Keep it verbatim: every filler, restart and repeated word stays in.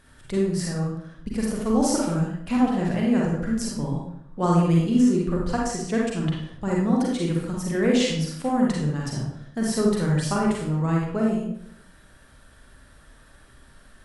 doing so because the philosopher cannot have any other principle, while he may easily perplex his judgment by a multitude of considerations foreign to the matter, and so turn aside from the right way.